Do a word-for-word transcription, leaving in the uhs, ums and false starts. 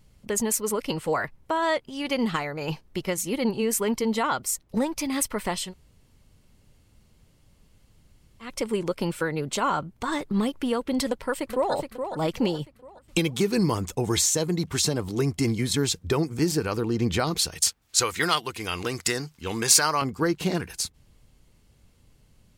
business was looking for. But you didn't hire me because you didn't use LinkedIn Jobs. LinkedIn has professionals actively looking for a new job, but might be open to the perfect role, perfect role. Like me. In a given month, over seventy percent of LinkedIn users don't visit other leading job sites. So if you're not looking on LinkedIn, you'll miss out on great candidates